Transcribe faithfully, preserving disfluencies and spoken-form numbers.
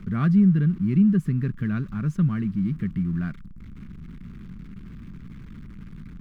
ராஜேந்திரன் எரிந்த செங்கற்களால் அரச மாளிகையை கட்டியுள்ளார்.